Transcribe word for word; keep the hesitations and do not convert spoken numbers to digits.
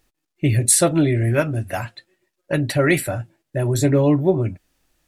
He had suddenly remembered that, in Tarifa, there was an old woman.